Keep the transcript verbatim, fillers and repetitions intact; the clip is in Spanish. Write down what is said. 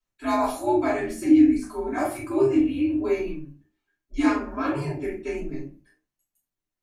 Trabajó para el sello discográfico de Lil Wayne, Young Money Entertainment.